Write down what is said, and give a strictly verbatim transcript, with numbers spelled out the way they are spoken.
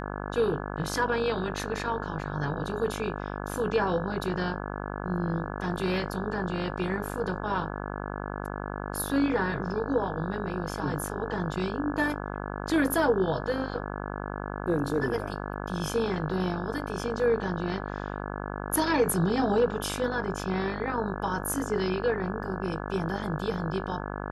就下半夜我们吃个烧烤啥的，我就会去付掉。我会觉得，嗯，感觉总感觉别人付的话，虽然如果我们没有下一次，我感觉应该就是在我的认知里那个底底线，对我的底线就是感觉再怎么样我也不缺那点钱，让把自己的一个人格给贬得很低很低，把